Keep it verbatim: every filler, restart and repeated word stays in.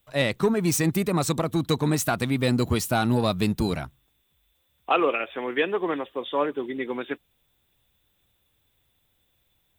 Eh, come vi sentite, ma soprattutto come state vivendo questa nuova avventura? Allora, stiamo vivendo come il nostro solito, quindi come se